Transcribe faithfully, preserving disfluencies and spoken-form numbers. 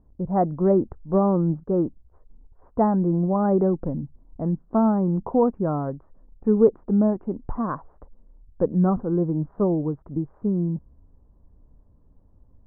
It had great bronze gates, standing wide open, and fine courtyards through which the merchant passed, but not a living soul was to be seen.